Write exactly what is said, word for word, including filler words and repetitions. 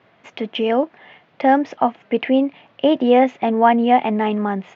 to jail, terms of between eight years and one year and nine months.